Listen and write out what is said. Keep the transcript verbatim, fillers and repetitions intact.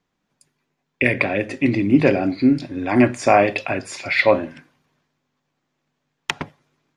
Er galt in den Niederlanden lange Zeit als verschollen.